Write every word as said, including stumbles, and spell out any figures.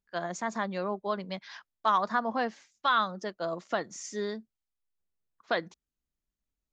个沙茶牛肉锅里面煲，他们会放这个粉丝粉